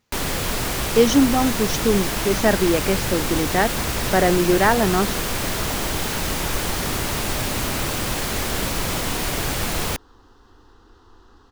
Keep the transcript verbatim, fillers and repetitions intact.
És un bon costum fer servir aquesta utilitat per a millorar la nostra